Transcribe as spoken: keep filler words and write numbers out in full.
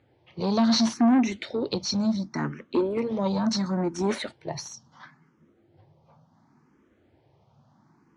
L'élargissement du trou est inévitable et nul moyen d'y remédier sur place.